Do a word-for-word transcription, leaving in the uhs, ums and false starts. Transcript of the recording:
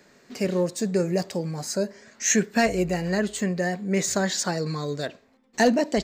terrorçu dövlət olması şübhə edənlər üçün də mesaj sayılmalıdır. Əlbəttə